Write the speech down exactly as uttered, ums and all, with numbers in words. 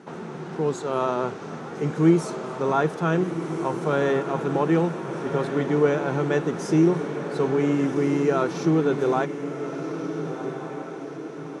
of course, uh, increase the lifetime of, a, of the module because we do a, a hermetic seal, so we, we are sure that the life